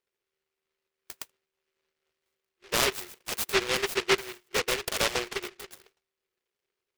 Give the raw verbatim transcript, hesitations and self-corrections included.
daji a cikin wani tsibirin gaban ƙaramin gurbi.